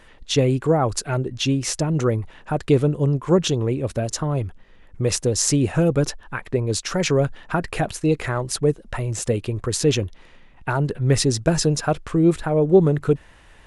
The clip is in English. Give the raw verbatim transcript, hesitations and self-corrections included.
J. Grout and G. Standring had given ungrudgingly of their time. Mister C. Herbert, acting as treasurer, had kept the accounts with painstaking precision, and Missus Besant had proved how a woman could